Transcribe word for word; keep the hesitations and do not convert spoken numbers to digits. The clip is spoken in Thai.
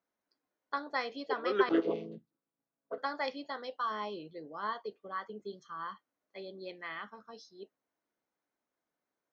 ตั้งใจที่จะไม่ไป ตั้งใจที่จะไม่ไป หรือว่าติดธุระจริง ๆ คะ? ใจเย็น ๆ นะ ค่อย ๆ คิด